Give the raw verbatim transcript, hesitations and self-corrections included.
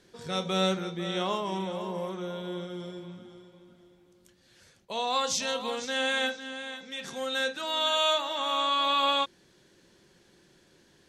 خبر بیاره. عاشقونه میخونه دعا